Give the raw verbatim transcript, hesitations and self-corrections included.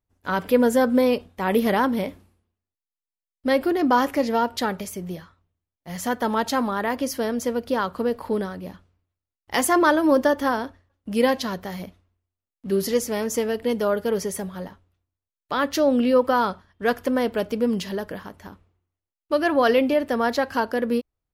आपके मज़हब में दाढ़ी हराम है? मैकू ने बात का जवाब चांटे से दिया। ऐसा तमाचा मारा कि स्वयंसेवक की आंखों में खून आ गया। ऐसा मालूम होता था गिरा चाहता है। दूसरे स्वयंसेवक ने दौड़कर उसे संभाला। पांचों उंगलियों का रक्तमय प्रतिबिंब झलक रहा था, मगर वॉलेंटियर तमाचा खाकर भी